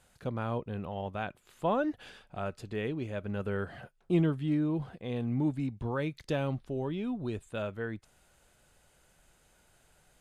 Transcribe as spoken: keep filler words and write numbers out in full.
come out and all that fun. Uh, today we have another interview and movie breakdown for you with uh, very